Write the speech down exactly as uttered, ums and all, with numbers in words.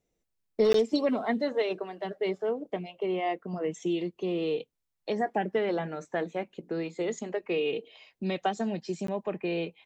Eh, sí, bueno, antes de comentarte eso, también quería como decir que esa parte de la nostalgia que tú dices, siento que me pasa muchísimo porque